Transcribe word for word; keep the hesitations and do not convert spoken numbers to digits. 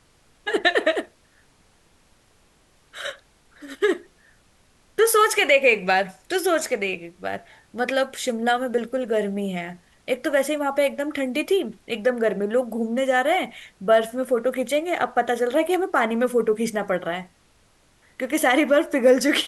तू सोच के देख एक बार, तू सोच के देख एक बार। मतलब शिमला में बिल्कुल गर्मी है। एक तो वैसे ही वहां पे एकदम ठंडी थी, एकदम गर्मी, लोग घूमने जा रहे हैं, बर्फ में फोटो खींचेंगे, अब पता चल रहा है कि हमें पानी में फोटो खींचना पड़ रहा है क्योंकि सारी बर्फ पिघल चुकी